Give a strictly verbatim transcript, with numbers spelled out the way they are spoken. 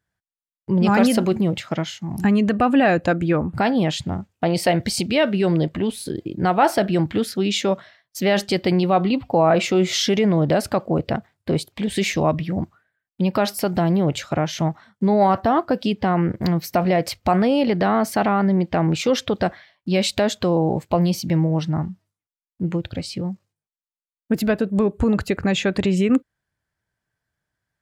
Мне Но кажется, они, будет не очень хорошо. Они добавляют объем. Конечно. Они сами по себе объемные, плюс на вас объем, плюс вы еще свяжете это не в облипку, а еще и с шириной, да, с какой-то. То есть плюс еще объем. Мне кажется, да, не очень хорошо. Ну, а так, какие-то вставлять панели, да, с аранами, там еще что-то, я считаю, что вполне себе можно. Будет красиво. У тебя тут был пунктик насчет резинки.